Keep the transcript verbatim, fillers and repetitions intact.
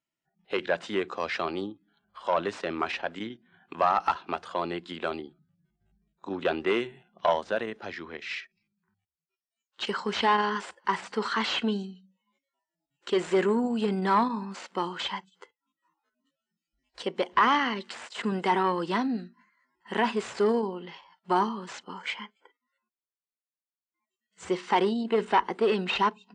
هجرتی کاشانی، خالص مشهدی و احمد خان گیلانی. گوینده آذر پژوهش. چه خوش است از تو خشمی که ز روی ناز باشد، که به عجز چون درآیم ره صلح باز باشد. ز فریب وعده امشب